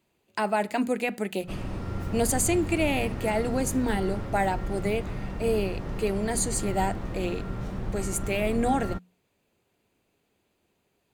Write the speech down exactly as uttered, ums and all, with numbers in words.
abarcan, ¿por qué? Porque nos hacen creer que algo es malo para poder eh, que una sociedad eh, pues esté en orden.